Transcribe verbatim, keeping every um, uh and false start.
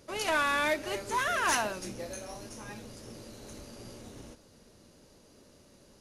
We are. Good job. We get it all the time.